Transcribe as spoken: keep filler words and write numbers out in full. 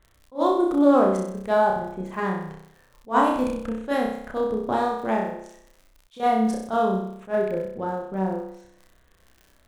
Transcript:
All the glories of the garden at his hand, why did he prefer to cull the wild rose, Jem's own fragrant wild rose?